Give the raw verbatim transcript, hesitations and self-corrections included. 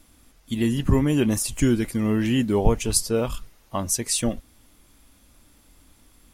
Il est diplômé de l'Institut de technologie de Rochester en section.